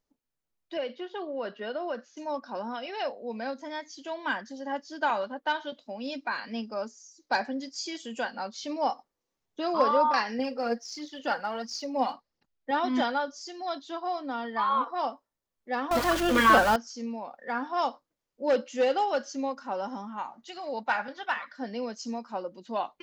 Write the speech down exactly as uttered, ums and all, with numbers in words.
对，就是我觉得我期末考得很好，因为我没有参加期中嘛，这是他知道的，他当时同意把那个百分之七十转到期末，所以我就把那个七十转到了期末，然后转到期末之后呢，嗯、然后然后他说是转到期末，然后我觉得我期末考得很好，这个我百分之百肯定我期末考得不错，